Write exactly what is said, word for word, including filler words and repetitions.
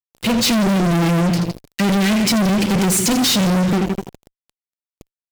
picture in mind, I'd like to make a distinction